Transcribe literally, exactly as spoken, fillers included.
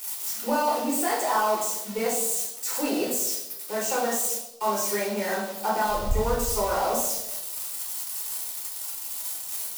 Well, he sent out this tweet, I'm going to show this on the screen here, about George Soros.